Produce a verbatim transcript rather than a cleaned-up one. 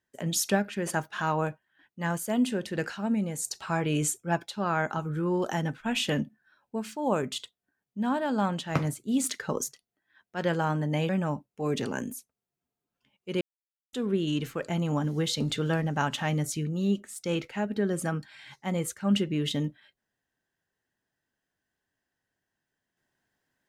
and structures of power now central to the Communist Party's repertoire of rule and oppression were forged not along China's east coast, but along the national borderlands. It is to read for anyone wishing to learn about China's unique state capitalism and its contribution